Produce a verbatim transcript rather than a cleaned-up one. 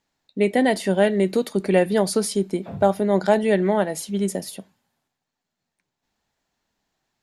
L'état naturel n'est autre que la vie en société, parvenant graduellement à la civilisation.